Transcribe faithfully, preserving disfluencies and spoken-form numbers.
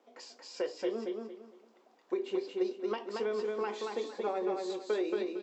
accessing, which is the maximum flash synchronizing speed